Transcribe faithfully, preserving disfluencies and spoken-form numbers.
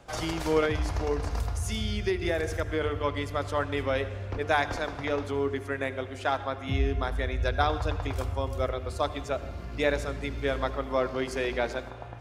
kimura sports सिधै DRS का प्लेयरहरुको अगेन्स्टमा चढ्ने भए यता एक्सएमपीएल जो डिफरेन्ट एंगलको साथमा थिए माफिया निन्जा डाउन छन् किल कन्फर्म गर्न त सकिन्छ डीआरएस अन्तिम प्लेयरमा कन्भर्ट भइसकेका छन्